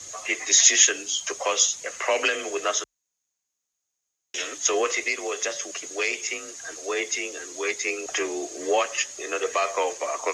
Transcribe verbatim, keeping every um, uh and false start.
the decisions to cause a problem with national. So what he did was just to keep waiting and waiting and waiting to watch, you know, the back of uh,